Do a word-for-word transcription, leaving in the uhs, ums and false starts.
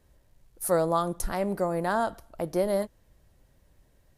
For a long time growing up, I didn't.